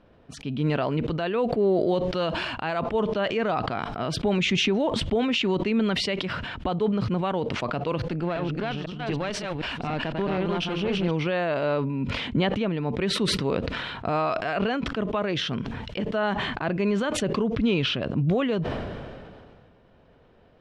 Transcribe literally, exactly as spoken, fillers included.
генерал неподалеку от аэропорта Ирака. С помощью чего? С помощью вот именно всяких подобных наворотов, о которых ты говоришь, гаджетов, девайсов, которые в нашей жизни уже неотъемлемо присутствуют. Rand Corporation – это организация крупнейшая, более